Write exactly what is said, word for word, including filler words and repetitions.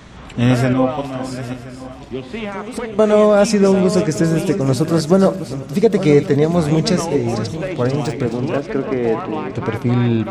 En ese nuevo podcast. Bueno, ha sido un gusto que estés este, con nosotros. Bueno, fíjate que teníamos muchas, eh, por ahí muchas preguntas. Creo que tu, tu perfil